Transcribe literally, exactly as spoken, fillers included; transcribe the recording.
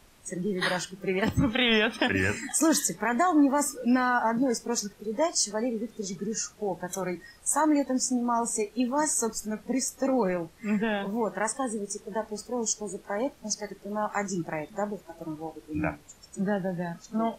Сергей Ведрашко, привет. Привет. Привет. Слушайте, продал мне вас на одной из прошлых передач Валерий Викторович Гришко, который сам летом снимался и вас, собственно, пристроил. Да. Вот, рассказывайте, куда пристроил, что за проект, потому что, я так понимаю, один проект, да, был, в котором вы оба принимали? Да. Да, да, да. Ну,